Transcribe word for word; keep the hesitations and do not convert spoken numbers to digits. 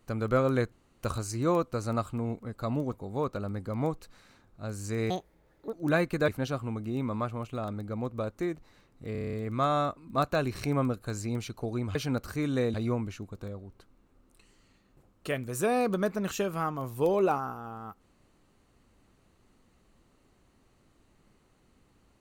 אתה מדבר על תחזיות, אז אנחנו כאמור קרובות על המגמות, אז אולי כדאי, לפני שאנחנו מגיעים ממש ממש למגמות בעתיד, מה, מה התהליכים המרכזיים שקורים שנתחיל היום בשוק התיירות? כן, וזה באמת אני חושב המבוא ל...